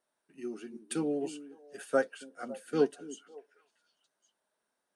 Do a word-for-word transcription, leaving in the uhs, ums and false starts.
using tools, effects and filters.